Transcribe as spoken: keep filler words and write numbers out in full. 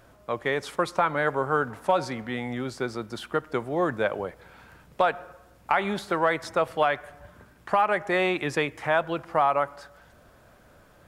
Okay, it's the first time I ever heard fuzzy being used as a descriptive word that way. But I used to write stuff like, product A is a tablet product